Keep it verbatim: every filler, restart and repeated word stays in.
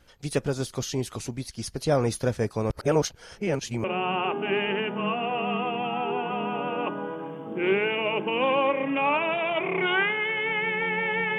Wiceprezes Kostrzyńsko-Słubickiej Specjalnej Strefy Ekonomicznej Janusz Jęczlim.